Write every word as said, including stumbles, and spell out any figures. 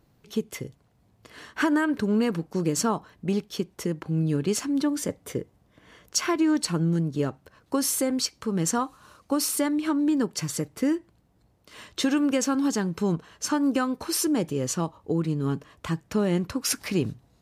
키트, 하남 동네 북국에서 밀키트 복요리 삼 종 세트, 차류 전문기업 꽃샘 식품에서 꽃샘 현미녹차 세트, 주름개선 화장품 선경 코스메디에서 올인원 닥터앤톡스크림,